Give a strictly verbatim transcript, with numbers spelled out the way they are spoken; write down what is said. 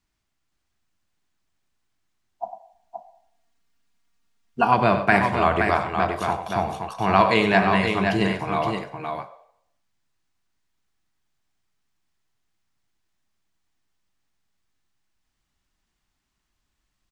เราเอาแบบแปลของเราดีกว่าแบบของของของของเราเองแหละในความคิดเห็นของเราของเราอะ